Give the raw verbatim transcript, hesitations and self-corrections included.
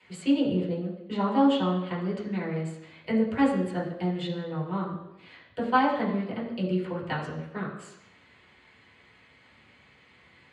The preceding evening, Jean Valjean handed to Marius, in the presence of M. Gillenormand, the five hundred eighty-four thousand francs.